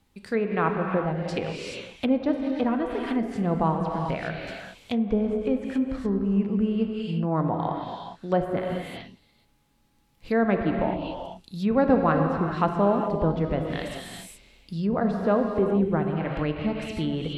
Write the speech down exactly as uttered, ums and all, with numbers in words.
You create an offer for them too. And it just, it honestly kind of snowballs from there. And this is completely normal. Listen, here are my people. You are the ones who hustle to build your business. You are so busy running at a breakneck speed